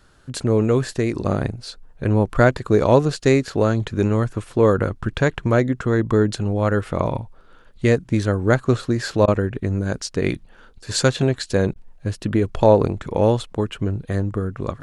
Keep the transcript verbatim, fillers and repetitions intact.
know no state lines, and while practically all the states lying to the north of Florida protect migratory birds and waterfowl, yet these are recklessly slaughtered in that state to such an extent as to be appalling to all sportsmen and bird lovers.